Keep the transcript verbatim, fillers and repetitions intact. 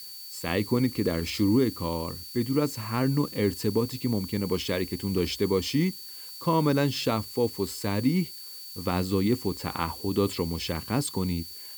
سعی کنید که در شروع کار به دور از هر نوع ارتباطی که ممکنه با شریکتون داشته باشید کاملا شفاف و صریح وظایف و تعهدات رو مشخص کنید